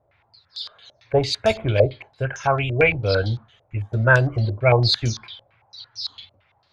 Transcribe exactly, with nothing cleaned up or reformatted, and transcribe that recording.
They speculate that Harry Rayburn is the man in the brown suit.